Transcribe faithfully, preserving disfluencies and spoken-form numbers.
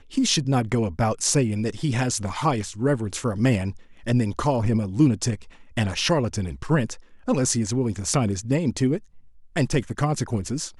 He should not go about saying that he has the highest reverence for a man and then call him a lunatic and a charlatan in print, unless he is willing to sign his name to it and take the consequences.